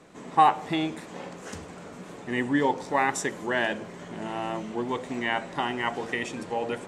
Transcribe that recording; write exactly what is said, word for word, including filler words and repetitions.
hot pink and a real classic red. Uh, we're looking at tying applications of all different